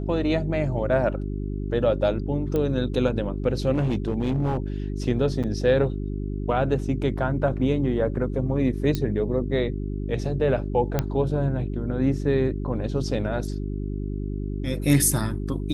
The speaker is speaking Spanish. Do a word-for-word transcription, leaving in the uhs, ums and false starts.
podrías mejorar, pero a tal punto en el que las demás personas y tú mismo, siendo sinceros, puedas decir que cantas bien, yo ya creo que es muy difícil. Yo creo que esa es de las pocas cosas en las que uno dice, con eso se nace. Eh, exacto.